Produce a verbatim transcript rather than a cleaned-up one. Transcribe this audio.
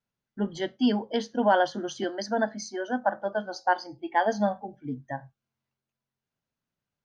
L'objectiu és trobar la solució més beneficiosa per totes les parts implicades en el conflicte.